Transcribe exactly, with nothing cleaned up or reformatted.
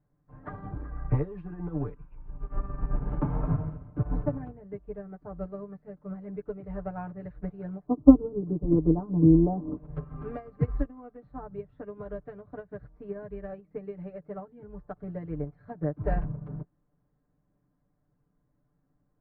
هاجر النووي. مستمعينا الكرام اسعد الله مساكم، اهلا بكم الى هذا العرض الاخباري المفصل. والبدايه بالعناوين. مجلس النواب الشعبي يفشل مره اخرى في اختيار رئيس للهيئه العليا المستقله للانتخابات.